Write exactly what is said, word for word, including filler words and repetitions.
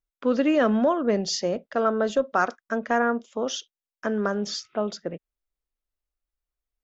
Podria molt ben ser que la major part encara fos en mans dels grecs.